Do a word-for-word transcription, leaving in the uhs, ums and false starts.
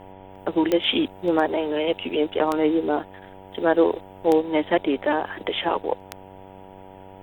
အခုလက်ရှိမြန်မာနိုင်ငံရဲ့ပြည်ပြင်ပြောင်းလဲရေးမှာကျမတို့ဟိုနေဆက်ဒေတာတခြားပေါ့